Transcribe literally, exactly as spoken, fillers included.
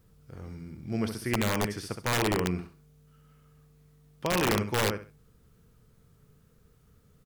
Mun mielestä siinä on itse asiassa paljon, paljon koettu.